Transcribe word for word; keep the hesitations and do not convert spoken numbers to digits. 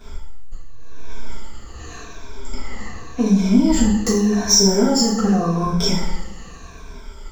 И вижу ты, зараза, караоке.